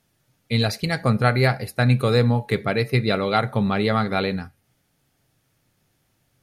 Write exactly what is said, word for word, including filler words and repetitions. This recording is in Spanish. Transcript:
En la esquina contraria está Nicodemo que parece dialogar con María Magdalena.